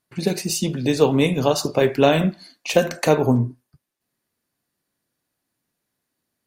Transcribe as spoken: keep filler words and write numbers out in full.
plus accessible désormais grâce au pipeline Tchad-Cameroun.